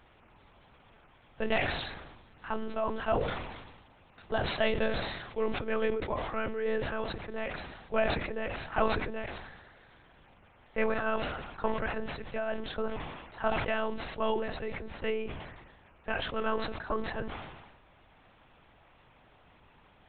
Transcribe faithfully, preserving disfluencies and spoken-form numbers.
the next hands-on help. Let's say that we're unfamiliar with what primary is, how to connect, where to connect, how to connect. Here we have comprehensive guidance for them. Tap down slowly so you can see the actual amount of content.